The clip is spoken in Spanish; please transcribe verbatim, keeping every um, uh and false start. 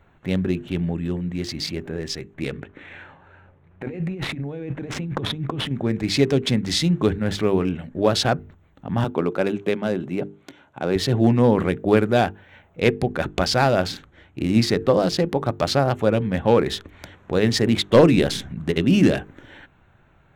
septiembre y quien murió un diecisiete de septiembre. tres uno nueve, tres cinco cinco, cinco siete ocho cinco es nuestro WhatsApp. Vamos a colocar el tema del día. A veces uno recuerda épocas pasadas y dice, todas épocas pasadas fueron mejores. Pueden ser historias de vida.